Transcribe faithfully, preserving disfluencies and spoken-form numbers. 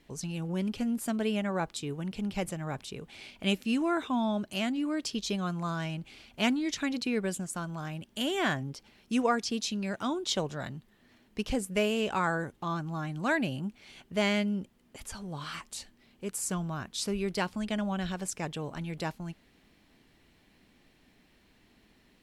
You know, when can somebody interrupt you? When can kids interrupt you? And if you are home and you are teaching online and you're trying to do your business online and you are teaching your own children because they are online learning, then it's a lot. It's so much. So you're definitely going to want to have a schedule, and you're definitely